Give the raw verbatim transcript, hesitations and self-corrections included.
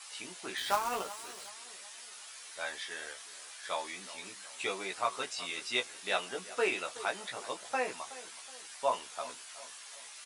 廷会杀了自己，但是邵云亭却为他和姐姐两人备了盘缠和快马，放他们